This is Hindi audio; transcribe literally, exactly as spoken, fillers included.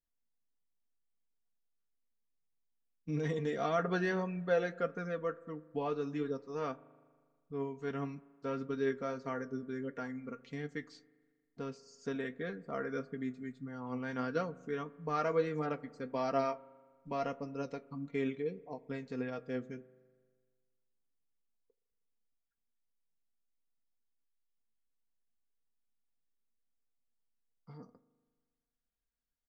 नहीं नहीं, आठ बजे हम पहले करते थे, बट फिर बहुत जल्दी हो जाता था। तो फिर हम दस बजे का, साढ़े दस बजे का टाइम रखे हैं फिक्स। दस से लेके साढ़े दस के बीच बीच में ऑनलाइन आ जाओ, फिर हम बारह बजे हमारा फिक्स है। बारह बारह पंद्रह तक हम खेल के ऑफलाइन चले जाते हैं फिर। हाँ